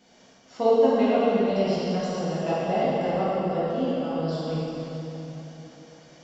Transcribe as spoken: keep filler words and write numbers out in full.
Fou també la primera gimnasta de Cap Verd que va competir en l'esprint.